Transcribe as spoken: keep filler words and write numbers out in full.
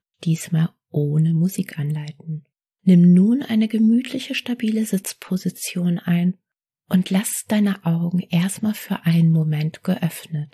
diesmal ohne Musik anleiten. Nimm nun eine gemütliche, stabile Sitzposition ein und lass deine Augen erstmal für einen Moment geöffnet.